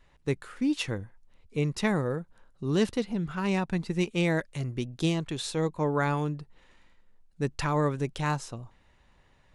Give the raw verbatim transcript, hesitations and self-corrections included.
The creature, in terror, lifted him high up into the air and began to circle round the tower of the castle.